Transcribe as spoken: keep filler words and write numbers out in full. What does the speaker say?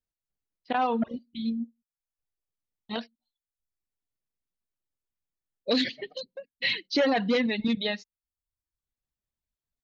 Ciao, merci. Merci. Tu es la bienvenue, bien sûr.